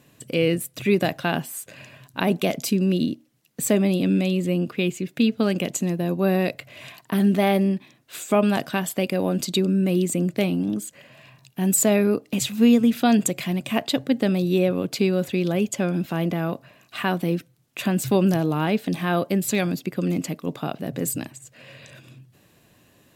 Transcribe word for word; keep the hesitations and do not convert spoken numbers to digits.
is through that class, I get to meet so many amazing creative people and get to know their work. And then from that class, they go on to do amazing things. And so it's really fun to kind of catch up with them a year or two or three later and find out how they've transformed their life and how Instagram has become an integral part of their business.